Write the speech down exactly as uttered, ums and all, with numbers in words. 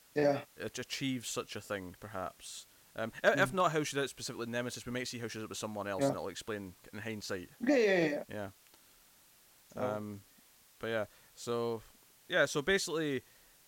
yeah. achieve such a thing, perhaps. Um, if, mm. if not how she did it specifically in Nemesis, we might see how she did it with someone else, yeah. and it'll explain in hindsight. Okay, yeah, yeah, yeah. Yeah. Um, oh. But yeah, so yeah, so basically,